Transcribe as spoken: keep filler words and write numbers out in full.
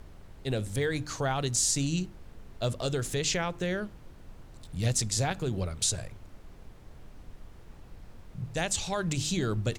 in a very crowded sea of other fish out there? Yeah, that's exactly what I'm saying. That's hard to hear, but